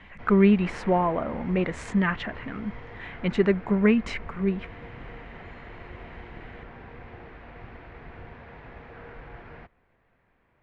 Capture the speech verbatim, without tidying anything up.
A greedy swallow made a snatch at him, and to the great grief